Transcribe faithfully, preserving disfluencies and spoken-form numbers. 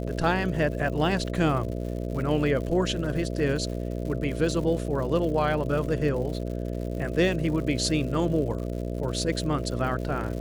The time had at last come when only a portion of his disk would be visible for a little while above the hills, and then he would be seen no more for six months of our time.